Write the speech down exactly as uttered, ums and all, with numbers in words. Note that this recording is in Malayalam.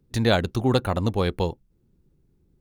റ്റിന്റെ അടുത്തുകൂടെ കടന്നുപോയപ്പോ...